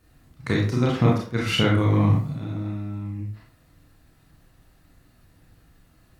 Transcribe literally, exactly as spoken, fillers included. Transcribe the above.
Okej, okay, to zacznę od pierwszego.